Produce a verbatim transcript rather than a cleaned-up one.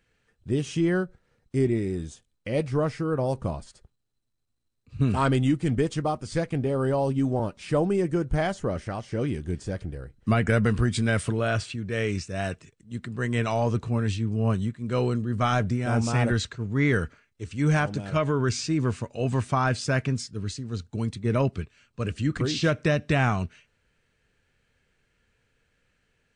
This year, it is edge rusher at all costs. Hmm. I mean, you can bitch about the secondary all you want. Show me a good pass rush, I'll show you a good secondary. Mike, I've been preaching that for the last few days, that you can bring in all the corners you want. You can go and revive Deion Sanders' career. If you have Don't to matter. cover a receiver for over five seconds, the receiver's going to get open. But if you can Preach. shut that down